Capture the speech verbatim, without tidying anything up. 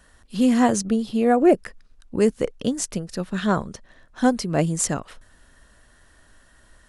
He has been here a week, with the instinct of a hound, hunting by himself.